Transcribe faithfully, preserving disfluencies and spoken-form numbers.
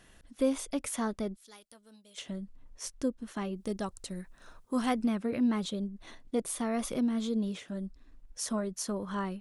This exalted flight of ambition stupefied the doctor, who had never imagined that Sarah's imagination soared so high.